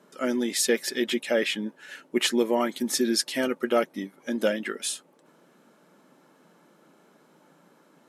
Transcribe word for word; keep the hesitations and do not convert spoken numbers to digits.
only sex education, which Levine considers counterproductive and dangerous.